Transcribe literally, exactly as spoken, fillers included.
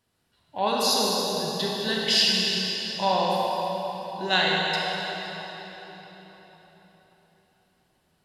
Also, the deflection of light.